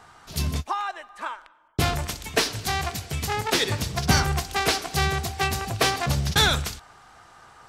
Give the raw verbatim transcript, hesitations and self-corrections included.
Party time. Get it. Uh. Uh.